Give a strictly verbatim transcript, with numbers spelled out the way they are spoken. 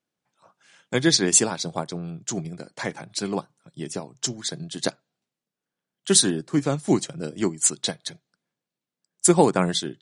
啊，那这是希腊神话中著名的泰坦之乱，也叫诸神之战。这是推翻父权的又一次战争。最后当然是